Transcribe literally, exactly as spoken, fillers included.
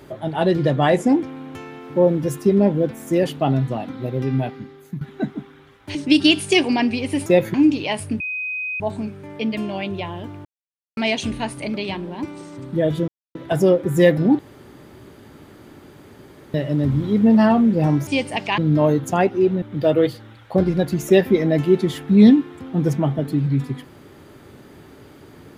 an alle, die dabei sind. Und das Thema wird sehr spannend sein, werdet ihr merken. Wie geht's dir, Roman? Wie ist es sehr lang, die ersten Wochen in dem neuen Jahr? Haben wir ja schon fast Ende Januar. Ja, also sehr gut. Energieebenen haben. Wir haben jetzt neue Zeitebenen und dadurch konnte ich natürlich sehr viel energetisch spielen und das macht natürlich richtig Spaß.